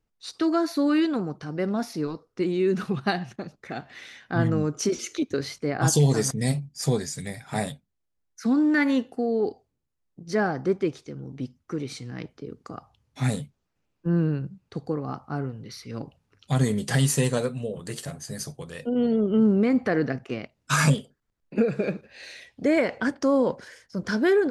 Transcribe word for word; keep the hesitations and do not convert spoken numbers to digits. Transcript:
人がそういうのも食べますよっていうのは、なんか、うん。あの、知識としてあ、そうであったの。すね。そうですね。はい。そんなにこう、じゃあ出てきてもびっくりしないっていうか、はい。うん、ところはあるんですよ。ある意味体制がもうできたんですね、そこで。うんうん、メンタルだけ。はい。で、あと、その食べる